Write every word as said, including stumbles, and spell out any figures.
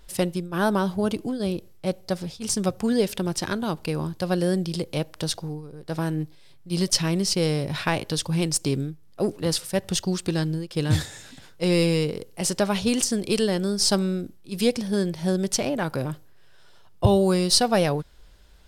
fandt vi meget, meget hurtigt ud af, at der hele tiden var bud efter mig til andre opgaver. Der var lavet en lille app, der skulle, der var en lille tegneserie hej, der skulle have en stemme. Oh, lad os få fat på skuespilleren nede i kælderen. øh, altså, der var hele tiden et eller andet, som i virkeligheden havde med teater at gøre. Og øh, så var jeg jo